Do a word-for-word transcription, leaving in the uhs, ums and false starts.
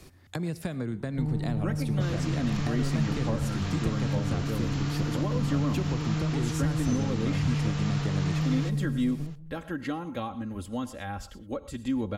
Emiatt felmerült bennünk, hogy elhalasztjuk a terméket. Erről megkérdeztünk titeket az átfőt. Csoportunk tagjai száz százalékos műföldi megjelenés. In an interview, Doctor John Gottman was once asked what to do about